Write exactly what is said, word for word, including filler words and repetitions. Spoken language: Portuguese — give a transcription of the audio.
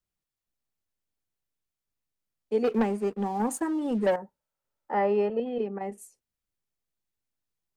Ele, mas ele, nossa amiga, aí ele, mas